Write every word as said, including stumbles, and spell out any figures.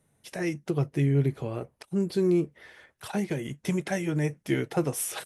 きたいとかっていうよりかは、単純に海外行ってみたいよねっていう、ただそ